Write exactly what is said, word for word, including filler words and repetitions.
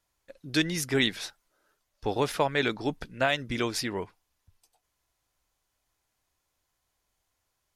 Dennis Greaves pour reformer le groupe Nine Below Zero.